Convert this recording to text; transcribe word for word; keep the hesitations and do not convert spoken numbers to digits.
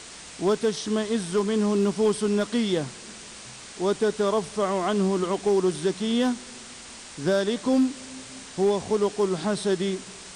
وتشمئز منه النفوس النقية وتترفع عنه العقول الزكية. ذلكم هو خلق الحسد